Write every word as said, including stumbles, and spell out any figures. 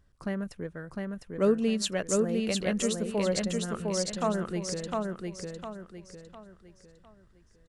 Klamath River, Klamath River. Road leaves Rets Road Lake leaves and enters the forest. Enters the forest. Tolerably good. Tolerably good. Tolerably good. Tolerably good.